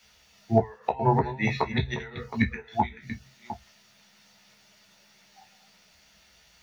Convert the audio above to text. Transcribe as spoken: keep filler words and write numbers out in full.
were already familiar with that week.